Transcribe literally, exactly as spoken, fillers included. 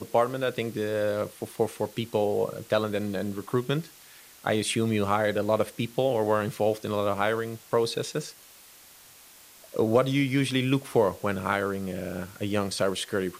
department, I think, the, for, for, for people, talent and, and recruitment. I assume you hired a lot of people or were involved in a lot of hiring processes. What do you usually look for when hiring a, a young cybersecurity